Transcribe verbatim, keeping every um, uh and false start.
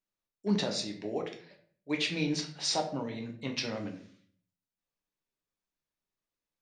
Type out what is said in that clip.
Unterseeboot, which means submarine in German.